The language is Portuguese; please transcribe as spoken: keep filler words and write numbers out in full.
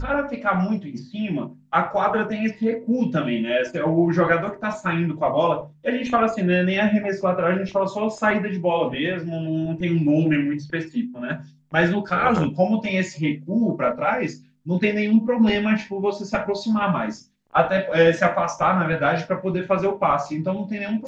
o cara ficar muito em cima, a quadra tem esse recuo também, né? O jogador que está saindo com a bola, e a gente fala assim, né? Nem arremesso lateral, a gente fala só saída de bola mesmo, não tem um nome muito específico, né? Mas no caso, como tem esse recuo para trás, não tem nenhum problema, tipo, você se aproximar mais. Até é, se afastar, na verdade, para poder fazer o passe. Então não tem nenhum